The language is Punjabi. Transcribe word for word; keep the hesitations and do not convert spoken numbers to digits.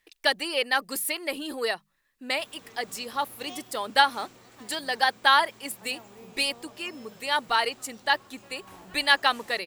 ਕਦੇ ਇੰਨਾ ਗੁੱਸੇ ਨਹੀਂ ਹੋਇਆ! ਮੈਂ ਇੱਕ ਅਜਿਹਾ ਫਰਿੱਜ ਚਾਹੁੰਦਾ ਹਾਂ ਜੋ ਲਗਾਤਾਰ ਇਸ ਦੇ ਬੇਤੁਕੇ ਮੁੱਦਿਆਂ ਬਾਰੇ ਚਿੰਤਾ ਕੀਤੇ ਬਿਨਾਂ ਕੰਮ ਕਰੇ।